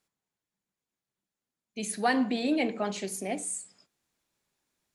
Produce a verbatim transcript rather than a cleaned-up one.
this one being and consciousness